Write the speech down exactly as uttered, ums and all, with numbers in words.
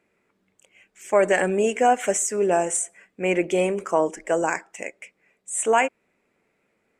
For the Amiga Fazulas made a game called "Galactic", slightly